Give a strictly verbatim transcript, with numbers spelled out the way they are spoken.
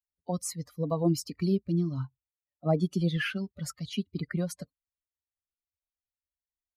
Отсвет в лобовом стекле и поняла. Водитель решил проскочить перекресток